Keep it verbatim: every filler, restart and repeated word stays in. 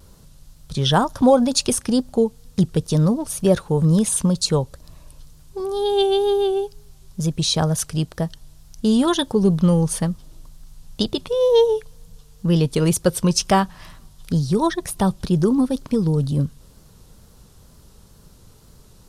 Прижал к мордочке скрипку и потянул сверху вниз смычок. «Ни!» – запищала скрипка, и ежик улыбнулся. «Пи-пи-пи!» – вылетело из-под смычка, и ежик стал придумывать мелодию.